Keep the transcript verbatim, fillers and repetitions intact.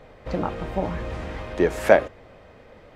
him up before. The effect